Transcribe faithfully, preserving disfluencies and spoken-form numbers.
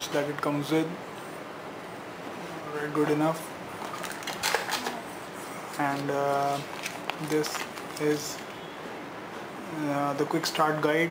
that it comes with. Very good enough. And uh, this is uh, the quick start guide.